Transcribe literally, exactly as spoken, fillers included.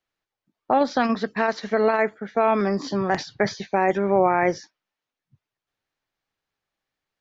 All songs are part of a live performance unless specified otherwise.